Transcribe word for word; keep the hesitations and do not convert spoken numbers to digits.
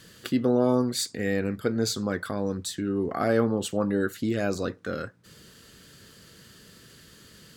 he belongs, and I'm putting this in my column too. I almost wonder if he has like the